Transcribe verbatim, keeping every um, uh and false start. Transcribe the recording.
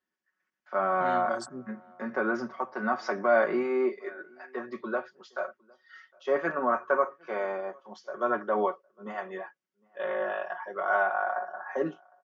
إمم، مضبوط. فأنت لازم تحُط لنَفْسك بقى إيه، الأهداف دي كُلّها في المستقبل. شايف إن مرتّبك آه، في مستقبلك دوّة المهني ده آآ هيبقى حلو؟